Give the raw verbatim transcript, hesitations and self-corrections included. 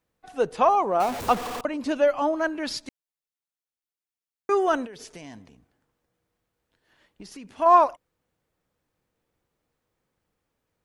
the Torah according to their own understanding, true understanding. You see, Paul